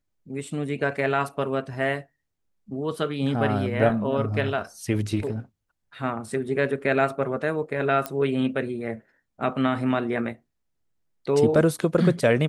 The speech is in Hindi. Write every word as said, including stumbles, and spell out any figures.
विष्णु जी का कैलाश पर्वत है, वो सब यहीं पर हाँ ही है। ब्रह्म, और हाँ कैलाश, शिव जी का। हाँ शिव जी का जो कैलाश पर्वत है वो कैलाश वो यहीं पर ही है, अपना हिमालय में। तो जी, पर उसके ऊपर कोई चढ़ नहीं